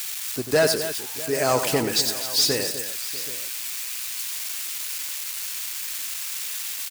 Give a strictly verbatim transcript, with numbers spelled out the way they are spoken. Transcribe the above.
The desert, the alchemist said.